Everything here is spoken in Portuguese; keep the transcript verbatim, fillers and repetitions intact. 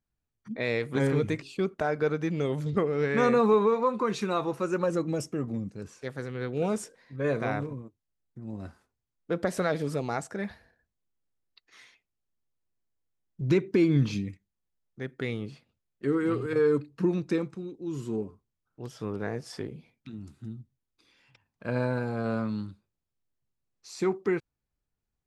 É, por isso que eu vou ter É. que chutar agora de novo. Não, É, não, v- v- vamos continuar. Vou fazer mais algumas perguntas. quer fazer mais algumas? Vé, Tá. vamos, vamos lá. Meu personagem usa máscara? Depende. Depende. Eu, eu, Hum, eu, por um tempo usou. uso, né? Sei. Uhum. Ahn, seu